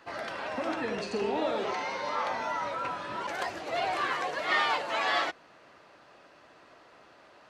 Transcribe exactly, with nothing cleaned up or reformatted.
Perkins to Wood.